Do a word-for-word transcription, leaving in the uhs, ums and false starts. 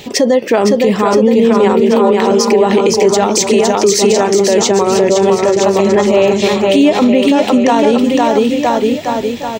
सदर ट्रंप के हामी ने मियामी कोर्ट हाउस के बाहर एहतजाज किया। दूसरी जानब तर्जुमान डोनाल्ड ट्रंप का कहना है कि ये अमेरिका की तारीख तारीख तारीख तारीख